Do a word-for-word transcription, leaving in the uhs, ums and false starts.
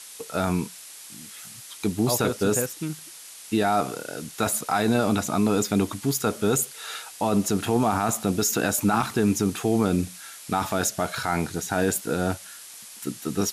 ähm, geboostert bist. Zu testen? Ja, das eine und das andere ist, wenn du geboostert bist und Symptome hast, dann bist du erst nach den Symptomen nachweisbar krank. Das heißt, äh, das